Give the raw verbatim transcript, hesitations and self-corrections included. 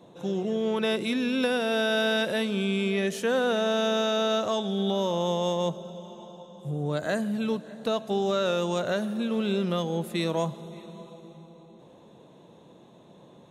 يذكرون إلا أن يشاء الله هو أهل التقوى وأهل المغفرة.